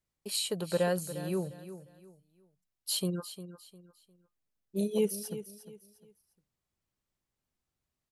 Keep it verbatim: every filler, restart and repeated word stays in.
Este do Brasil tinha isso.